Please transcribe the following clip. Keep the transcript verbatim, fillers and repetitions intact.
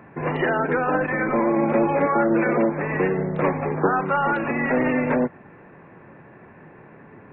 Я горю от любви, от любви.